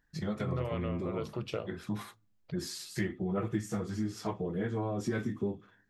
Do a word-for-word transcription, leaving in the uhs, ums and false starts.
Sí, no te lo No, no, no lo he recomiendo. escuchado. Es, uf, es, sí, un artista, no sé si es japonés o asiático,